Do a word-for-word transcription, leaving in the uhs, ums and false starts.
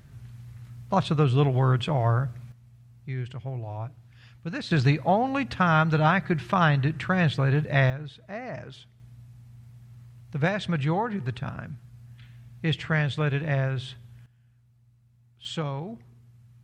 Lots of those little words are used a whole lot. But this is the only time that I could find it translated as as. The vast majority of the time is translated as so,